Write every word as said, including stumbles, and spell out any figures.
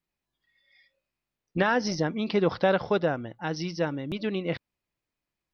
نه عزیزم، این که دختر خودمه. عزیزمه، میدونین